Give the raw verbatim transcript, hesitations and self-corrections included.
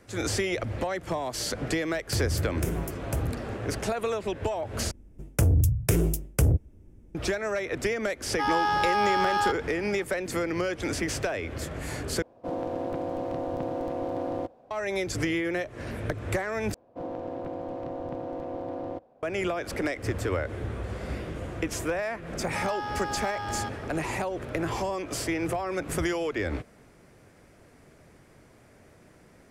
Emergency bypass D M X system. This clever little box generate a D M X signal in the event of, in the event of an emergency state. So firing into the unit, a guarantee any lights connected to it. It's there to help protect and help enhance the environment for the audience.